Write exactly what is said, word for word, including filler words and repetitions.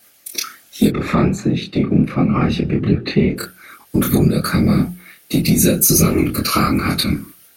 Hier befand sich die umfangreiche Bibliothek und Wunderkammer, die dieser zusammengetragen hatte.